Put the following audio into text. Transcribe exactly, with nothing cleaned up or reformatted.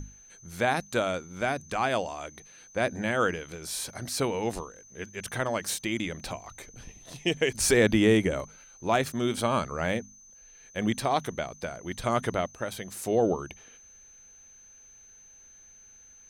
that uh, that dialogue, that narrative is, I'm so over it. it it's kind of like stadium talk in San Diego. Life moves on, right? And we talk about that. We talk about pressing forward.